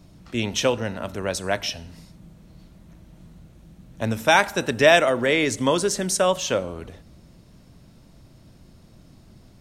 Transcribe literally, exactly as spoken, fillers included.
being children of the resurrection. And the fact that the dead are raised, Moses himself showed,